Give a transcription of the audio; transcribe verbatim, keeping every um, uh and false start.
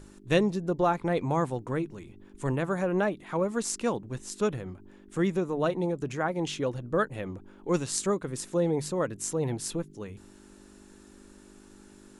Then did the Black Knight marvel greatly, for never had a knight, however skilled, withstood him, for either the lightning of the dragon shield had burnt him, or the stroke of his flaming sword had slain him swiftly.